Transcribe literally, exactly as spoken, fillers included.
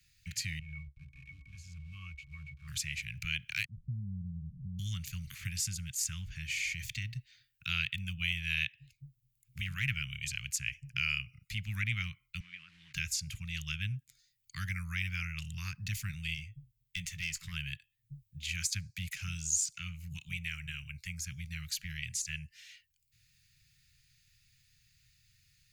to, you know, this is a much larger conversation, but I, and film criticism itself has shifted uh, in the way that we write about movies, I would say. Um, people writing about a movie like Little Deaths in twenty eleven are going to write about it a lot differently in today's climate, just because of what we now know and things that we've now experienced. And